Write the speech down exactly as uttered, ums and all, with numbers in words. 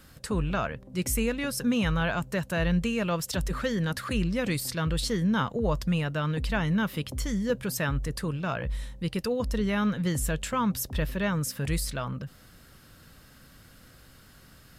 tullar. Dixelius menar att detta är en del av strategin att skilja Ryssland och Kina åt medan Ukraina fick tio procent i tullar, vilket återigen visar Trumps preferens för Ryssland.